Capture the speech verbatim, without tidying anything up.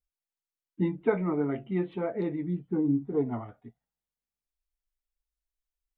L'interno della chiesa è diviso in tre navate.